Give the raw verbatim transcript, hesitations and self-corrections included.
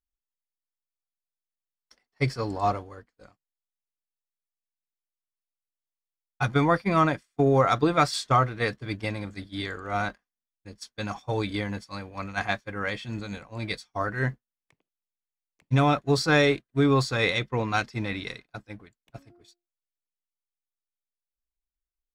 It takes a lot of work, though. I've been working on it for, I believe I started it at the beginning of the year, right? It's been a whole year and it's only one and a half iterations, and it only gets harder. You know what? We'll say, we will say April nineteen eighty-eight. I think we, I think we